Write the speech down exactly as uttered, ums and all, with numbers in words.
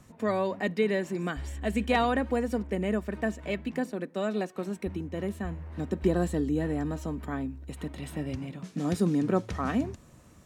Pro, Adidas y más. Así que ahora puedes obtener ofertas épicas sobre todas las cosas que te interesan. No te pierdas el día de Amazon Prime este trece de enero. ¿No es un miembro Prime?